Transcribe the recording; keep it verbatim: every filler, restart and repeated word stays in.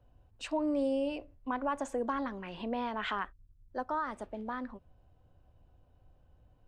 ช่วงนี้มัดว่าจะซื้อบ้านหลังใหม่ให้แม่นะคะแล้วก็อาจจะเป็นบ้านของ